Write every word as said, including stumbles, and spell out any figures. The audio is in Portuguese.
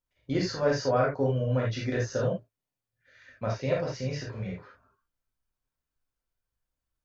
Isso vai soar como uma digressão, mas tenha paciência comigo.